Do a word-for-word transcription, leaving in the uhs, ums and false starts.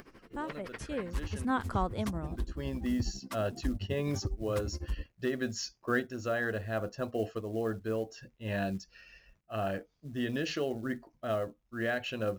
Prophet, too, is not called Emerald. Between these uh, two kings was David's great desire to have a temple for the Lord built, and uh, the initial re- uh, reaction of